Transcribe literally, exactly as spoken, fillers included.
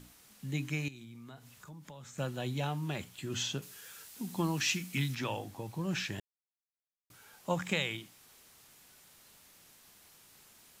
The Game, composta da Ian Matthews. Tu conosci il gioco, conoscendo. Ok.